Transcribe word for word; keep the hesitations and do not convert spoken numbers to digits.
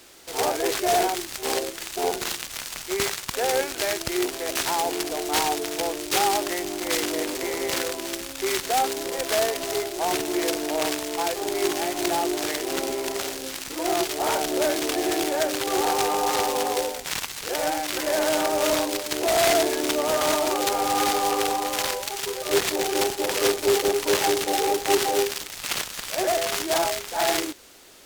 Istället inte allt som allt förslaget ger ner. Titta iväg till omgir och att vi ägnar fredning. Och att vi är bra. Den blir bra. Ett hjärta